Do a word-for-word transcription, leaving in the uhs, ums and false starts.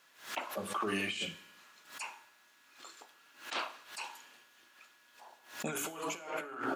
of creation. In the fourth chapter